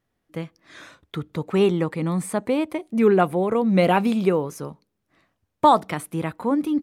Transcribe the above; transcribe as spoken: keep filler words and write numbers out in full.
Tutto quello che non sapete di un lavoro meraviglioso. Podcast di racconti